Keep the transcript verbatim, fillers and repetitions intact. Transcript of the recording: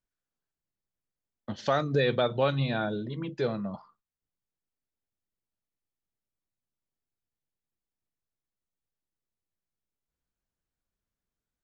¿Fan de Bad Bunny al límite o no?